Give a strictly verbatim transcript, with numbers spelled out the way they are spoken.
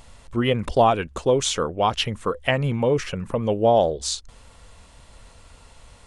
Brienne plodded closer, watching for any motion from the walls.